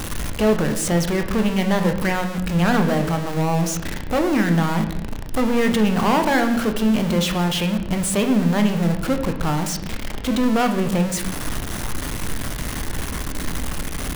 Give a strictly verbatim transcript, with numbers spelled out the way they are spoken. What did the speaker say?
Gilbert says we are putting another brown piano leg on the walls, but we are not. But we are doing all of our own cooking and dishwashing and saving the money that a cook would cost to do lovely things